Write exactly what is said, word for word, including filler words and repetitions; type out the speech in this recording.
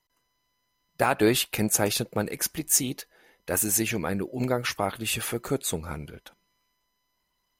Dadurch kennzeichnet man explizit, dass es sich um eine umgangssprachliche Verkürzung handelt.